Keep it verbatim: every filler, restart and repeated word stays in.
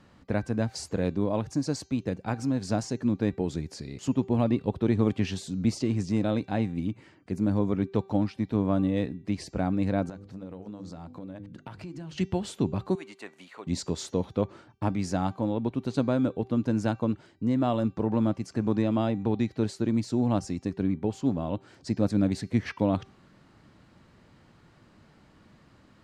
teda v stredu, ale chcem sa spýtať, ak sme v zaseknutej pozícii, sú tu pohľady, o ktorých hovoríte, že by ste ich zdieľali aj vy, keď sme hovorili to konštituovanie tých správnych rád zakotvené rovno v zákone. Aký je ďalší postup? Ako vidíte východisko z tohto, aby zákon, lebo tu sa bavíme o tom, ten zákon nemá len problematické body, a má aj body, ktoré, s ktorými súhlasíte, ktorý by posúval situáciu na vysokých školách.